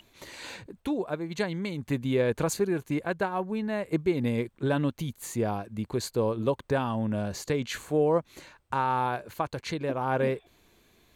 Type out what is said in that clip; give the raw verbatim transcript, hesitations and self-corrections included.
Tu avevi già in mente di eh, trasferirti a Darwin, ebbene la notizia di questo lockdown uh, stage four ha fatto accelerare